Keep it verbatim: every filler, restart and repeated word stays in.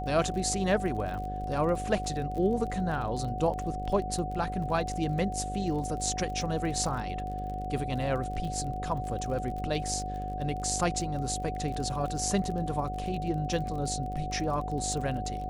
They are to be seen everywhere. They are reflected in all the canals and dot with points of black and white the immense fields that stretch on every side, giving an air of peace and comfort to every place, and exciting in the spectator's heart a sentiment of Arcadian gentleness and patriarchal serenity.